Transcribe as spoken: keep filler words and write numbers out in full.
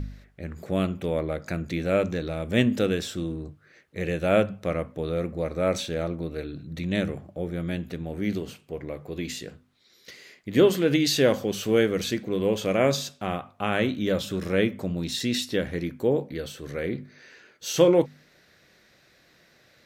en cuanto a la cantidad de la venta de su heredad para poder guardarse algo del dinero, obviamente movidos por la codicia. Y Dios le dice a Josué, versículo dos, harás a Ai y a su rey como hiciste a Jericó y a su rey, solo